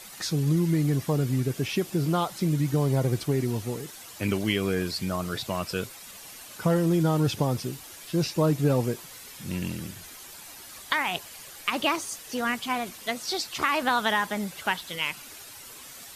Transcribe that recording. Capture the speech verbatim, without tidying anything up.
looming in front of you that the ship does not seem to be going out of its way to avoid. And the wheel is non-responsive? Currently non-responsive, just like Velvet. Mm. All right, I guess, do you want to try to, let's just try Velvet up and question her.